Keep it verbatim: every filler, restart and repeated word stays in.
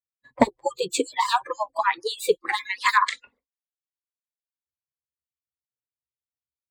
พบผู้ติดเชื้อแล้วรวมกว่ายี่สิบรายค่ะ